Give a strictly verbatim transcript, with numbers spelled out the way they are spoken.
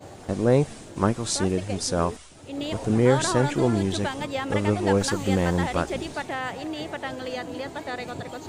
At length, Michael seated himself with the mere sensual music of the voice of the man in buttons.